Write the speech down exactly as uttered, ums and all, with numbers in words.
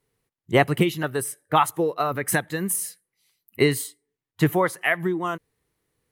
The application of this gospel of acceptance is to force everyone